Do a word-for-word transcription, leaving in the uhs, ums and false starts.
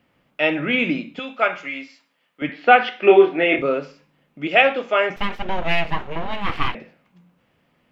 And really, two countries with such close neighbors, we have to find sensible ways of moving ahead.